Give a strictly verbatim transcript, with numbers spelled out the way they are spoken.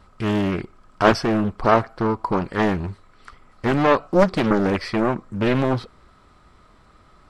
y hace un pacto con él. En la última lección vemos